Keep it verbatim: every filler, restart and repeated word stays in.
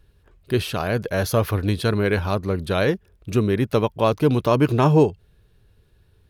کہ شاید ایسا فرنیچر میرے ہاتھ لگ جائے جو میری توقعات کے مطابق نہ ہو۔